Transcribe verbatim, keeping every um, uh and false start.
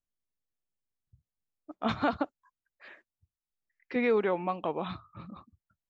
그게 우리 엄마인가 봐.